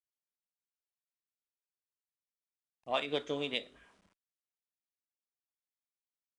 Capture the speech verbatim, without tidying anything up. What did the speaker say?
好，一个中一点。